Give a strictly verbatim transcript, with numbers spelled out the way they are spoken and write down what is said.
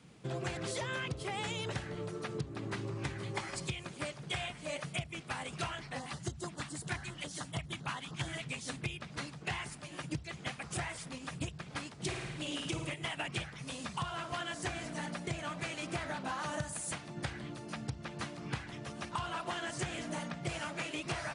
When John came, skinhead, deadhead, everybody gone back to do with your speculation. Everybody allegation, beat me, bash me. You can never trash me, hit me, kick me. You can never get me. All I wanna say is that they don't really care about us. All I wanna say is that they don't really care about us.